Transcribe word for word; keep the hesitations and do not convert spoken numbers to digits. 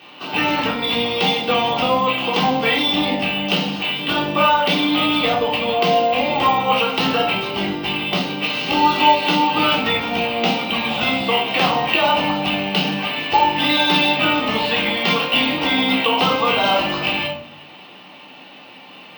Bienvenue dans notre pays, de Paris à Bordeaux, on mange ses amis. Vous en souvenez-vous, douze cent quarante-quatre, au pied de nos Ségur qui fit en revolâtre.